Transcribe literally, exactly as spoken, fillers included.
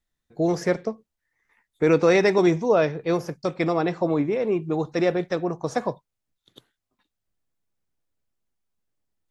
Cancún, ¿cierto? Pero todavía tengo mis dudas. Es, es un sector que no manejo muy bien y me gustaría pedirte algunos consejos.